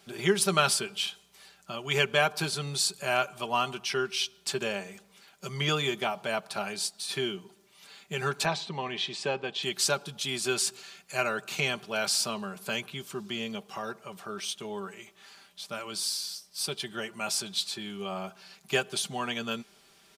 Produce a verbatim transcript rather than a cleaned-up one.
Here's the message. Uh, we had baptisms at Valanda Church today. Amelia got baptized too. In her testimony, she said that she accepted Jesus at our camp last summer. Thank you for being a part of her story. So that was such a great message to uh, get this morning. And then